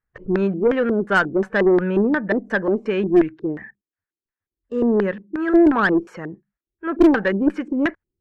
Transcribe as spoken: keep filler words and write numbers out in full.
Неделю назад заставил меня дать согласие Юльке. Эмир, не ломайся. Ну правда, десять лет